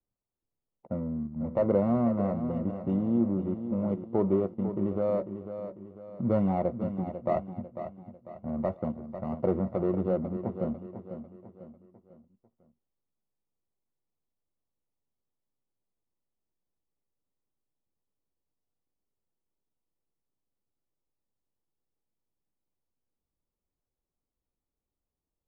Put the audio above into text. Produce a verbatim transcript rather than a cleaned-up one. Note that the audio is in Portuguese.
com muita grana, bem vestidos e com esse poder assim que eles já ganharam assim, esse destaque, é, bastante. Então a presença deles é bem importante.